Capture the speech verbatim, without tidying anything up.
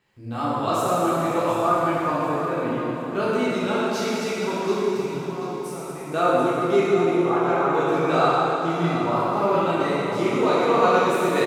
ನಾವ್ ವಾಸ ಮಾಡ್ತಿರೋ ಅಪಾರ್ಟ್ಮೆಂಟ್ ಕಾಂಪೌಂಡಲ್ಲಿ ಪ್ರತಿದಿನ ಚಿಕ್ ಚಿಕ್ ಮಕ್ಳು ತುಂಬಾ ಉತ್ಸಾಹದಿಂದ ಒಟ್ಗೆ ಕೂಡಿ ಆಟ ಆಡೋದ್ರಿಂದ ಇಲ್ಲಿನ್ ವಾತಾವರಣನೇ ಗಿಡುವಾಗಿರೋ ಹಾಗನ್ನಿಸ್ತಿದೆ.